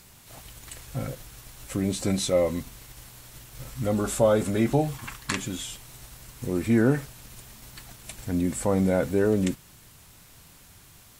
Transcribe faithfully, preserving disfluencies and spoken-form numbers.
Uh, for instance, um, number five maple, which is over here, and you'd find that there, and you